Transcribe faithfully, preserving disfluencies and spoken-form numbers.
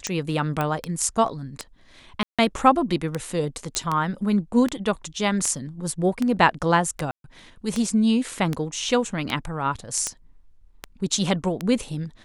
history of the umbrella in Scotland, and may probably be referred to the time when good Doctor Jamieson was walking about Glasgow with his new-fangled sheltering apparatus, which he had brought with him